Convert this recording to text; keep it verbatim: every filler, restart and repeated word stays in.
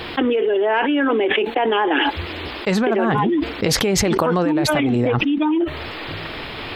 A mi horario no me afecta nada. Es verdad, ¿eh? Es que es el colmo de la estabilidad.